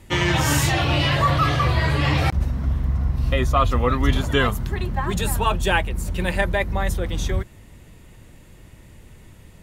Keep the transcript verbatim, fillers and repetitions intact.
Hey Sasha, what did we just do? That was pretty bad. We just swapped jackets. Can I have back mine so I can show you?